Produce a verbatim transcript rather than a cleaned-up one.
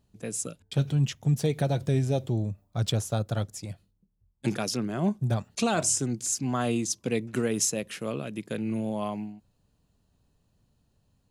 Să... Și atunci, cum ți-ai caracterizat tu această atracție? În cazul meu? Da. Clar sunt mai spre grey sexual, adică nu am...